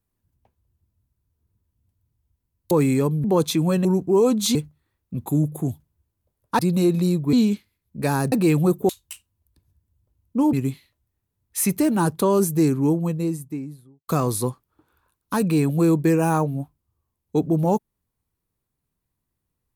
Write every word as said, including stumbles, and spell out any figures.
oyiyo ụbọchị nwere urukpuru ojii nke ukwuu adị n'eluigwe iyi ga-enwekwa n'mmiri site na Tọzdee ruo Wenezdee izu ụka ọzọ. A ga-enwe obere anwụ okpomọkụ